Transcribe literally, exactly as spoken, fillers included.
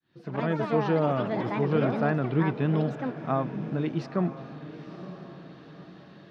се върна и да сложа, да сложа лица и на другите, но а, нали, искам